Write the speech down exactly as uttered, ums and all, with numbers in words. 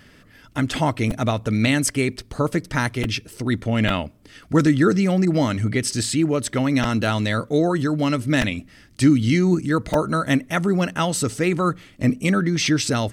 I'm talking about the Manscaped Perfect Package three point oh. Whether you're the only one who gets to see what's going on down there or you're one of many, do you, your partner, and everyone else a favor and introduce yourself